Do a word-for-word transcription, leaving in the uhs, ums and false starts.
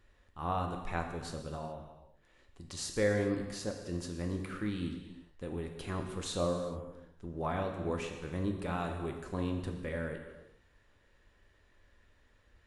Ah, the pathos of it all. The despairing acceptance of any creed that would account for sorrow, the wild worship of any god who had claimed to bear it.